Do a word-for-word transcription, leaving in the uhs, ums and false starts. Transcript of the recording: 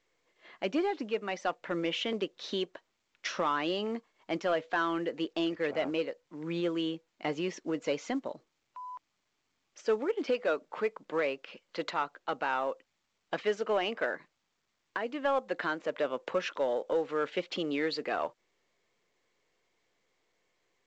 I did have to give myself permission to keep trying until I found the anchor wow. that made it really, as you would say, simple. So we're going to take a quick break to talk about a physical anchor. I developed the concept of a push goal over fifteen years ago.